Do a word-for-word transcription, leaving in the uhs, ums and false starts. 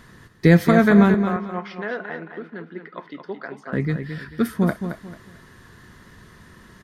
Der Feuerwehrmann warf noch schnell einen prüfenden Blick auf die Druckanzeige, bevor